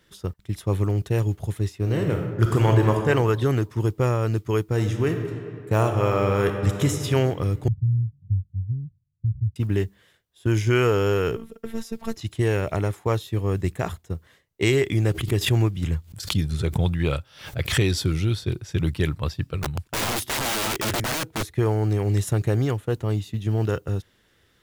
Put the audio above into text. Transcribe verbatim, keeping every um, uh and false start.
Qu'il soit volontaire ou professionnel. Le Commun des Mortels, on va dire, ne pourrait pas, ne pourrait pas y jouer, car euh, les questions euh, ciblées. Ce jeu euh, va se pratiquer à la fois sur des cartes et une application mobile. Ce qui nous a conduit à, à créer ce jeu, c'est, c'est lequel principalement ? Parce qu'on est, on est cinq amis en fait, hein, issus du monde. À, à